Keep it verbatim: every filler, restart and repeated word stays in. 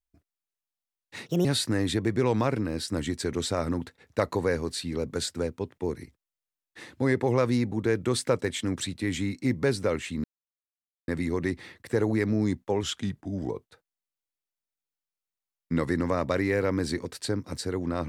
Je jasné, že by bylo marné snažit se dosáhnout takového cíle bez tvé podpory. Moje pohlaví bude dostatečnou přítěží i bez další nevýhody, kterou je můj polský původ. Novinová bariéra mezi otcem a dcerou náhle